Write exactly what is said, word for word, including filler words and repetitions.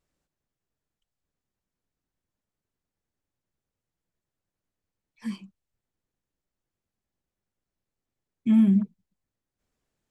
はい。うん。